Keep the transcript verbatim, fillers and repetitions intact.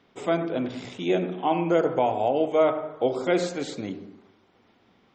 vind in geen ander behalwe Augustus nie.